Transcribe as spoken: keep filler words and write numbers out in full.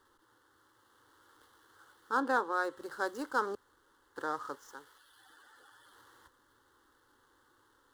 а давай приходи ко мне трахаться